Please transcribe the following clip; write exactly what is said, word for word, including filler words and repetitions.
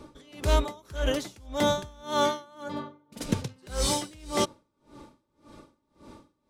غیبم آخرش اومد.